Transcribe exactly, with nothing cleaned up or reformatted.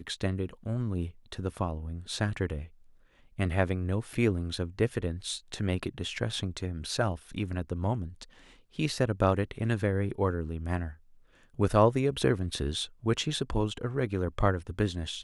extended only to the following Saturday, and having no feelings of diffidence to make it distressing to himself even at the moment, he set about it in a very orderly manner, with all the observances which he supposed a regular part of the business,